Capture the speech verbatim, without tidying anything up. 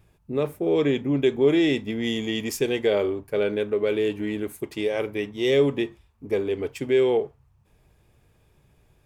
nafoore dunde gore diwi leydi Sénégal kala neɗɗo ɓaleejo ina foti arde ƴeewde galle maccuɓe o